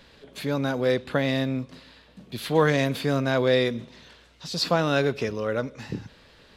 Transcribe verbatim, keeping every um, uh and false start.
feeling that way, praying beforehand, feeling that way. And I was just finally like, okay, Lord, I'm